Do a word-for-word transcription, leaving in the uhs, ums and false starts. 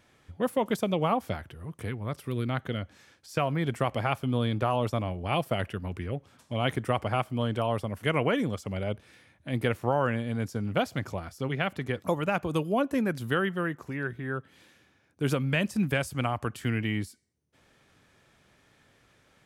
We're focused on the wow factor. Okay, well, that's really not going to sell me to drop a half a million dollars on a wow factor mobile when I could drop a half a million dollars on a, forget on a waiting list, I might add, and get a Ferrari in, in its investment class. So we have to get over that. But the one thing that's very, very clear here, there's immense investment opportunities